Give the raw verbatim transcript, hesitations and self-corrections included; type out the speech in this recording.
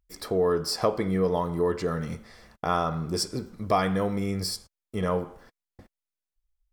towards helping you along your journey. Um, this is by no means, you know,